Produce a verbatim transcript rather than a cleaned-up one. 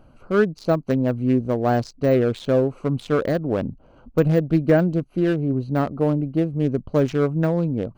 heard something of you the last day or so from Sir Edwin, but had begun to fear he was not going to give me the pleasure of knowing you.